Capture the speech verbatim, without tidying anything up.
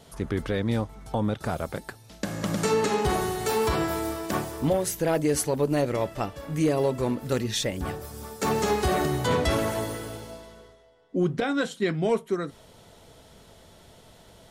Ti pripremio Omer Karabek. Most Radio Slobodna Evropa, dijalogom do rješenja. U današnjem mostu